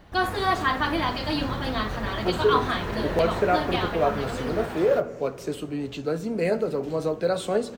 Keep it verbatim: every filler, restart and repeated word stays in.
ก็เสื้อชั้นคราวที่แล้วแกก็ยืมเอาไปงานคณะแล้วแกก็เอาหายไปเลย Pode ser aprovado na segunda-feira, pode ser submetido às emendas, algumas alterações.